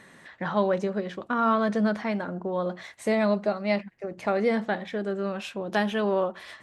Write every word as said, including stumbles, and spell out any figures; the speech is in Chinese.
然后我就会说啊，那真的太难过了。虽然我表面上就条件反射的这么说，但是我